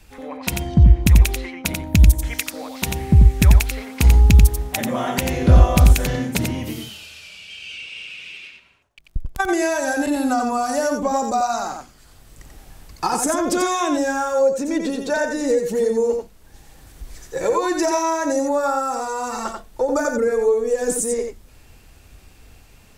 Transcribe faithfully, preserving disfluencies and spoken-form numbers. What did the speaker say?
Asantania otimi twaji efremu Ewuja ni mwa obebre wo wiase